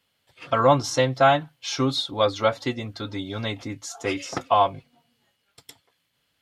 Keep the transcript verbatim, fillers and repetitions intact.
Around the same time, Schultz was drafted into the United States Army.